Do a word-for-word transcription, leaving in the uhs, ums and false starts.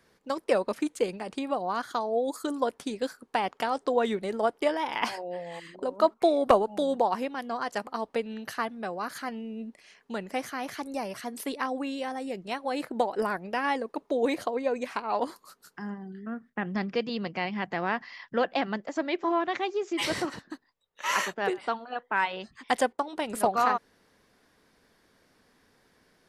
น้องเตี๋ยวกับพี่เจ๋งอะที่บอกว่าเขาขึ้นรถทีก็คือแปดเก้าตัวอยู่ในรถเนี่ยแหละ อ๋อแล้วก็ปูแบบว่าปูเบาะให้มันเนาะอาจจะเอาเป็นคันแบบว่าคันเหมือนคล้ายๆคันใหญ่คัน ซี อาร์ วี อะไรอย่างเงี้ยไว้คือเบาะหลังได้แล้วก็ปูให้เขายาวอ่าแบบนั้นก็ดีเหมือนกันค่ะแต่ว่ารถแอมมันจะไม่พอนะคะยี่สิบก็ตัวอาจจะแบบต้องเลือกไปๆอาจจะต้องแบ่งสแล้วก็องคัน